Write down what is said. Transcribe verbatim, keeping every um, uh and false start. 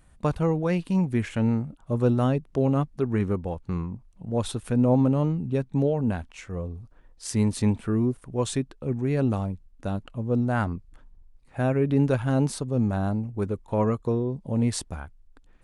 but her waking vision of a light borne up the river bottom was a phenomenon yet more natural, since in truth was it a real light, that of a lamp, carried in the hands of a man with a coracle on his back.